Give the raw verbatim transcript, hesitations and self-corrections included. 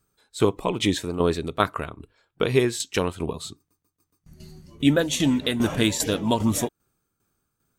So apologies for the noise in the background, but here's Jonathan Wilson. You mention in the piece that modern football